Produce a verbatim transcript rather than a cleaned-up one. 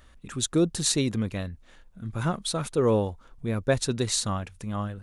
It was good to see them again, and perhaps after all we are better this side of the island.